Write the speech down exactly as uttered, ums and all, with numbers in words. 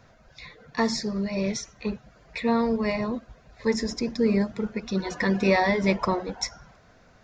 A su vez, en Cromwell fue sustituido por pequeñas cantidades de Comet.